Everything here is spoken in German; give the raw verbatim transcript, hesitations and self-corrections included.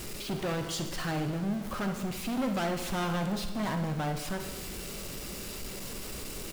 die deutsche Teilung konnten viele Wallfahrer nicht mehr an der Wallfahrt